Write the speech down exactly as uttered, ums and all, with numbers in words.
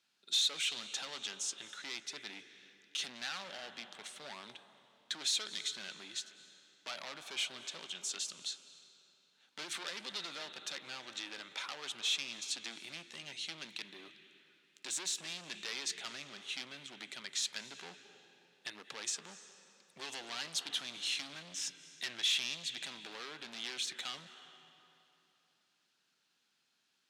social intelligence and creativity can now all be performed, to a certain extent at least, by artificial intelligence systems. But if we're able to develop a technology that empowers machines to do anything a human can do, does this mean the day is coming when humans will become expendable and replaceable? Will the lines between humans and machines become blurred in the years to come?